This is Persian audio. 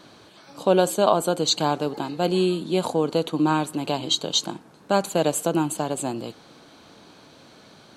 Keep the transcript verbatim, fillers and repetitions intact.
خلاصه آزادش کرده بودن ولی یه خورده تو مرز نگهش داشتن. بعد فرستادن سر زندگی.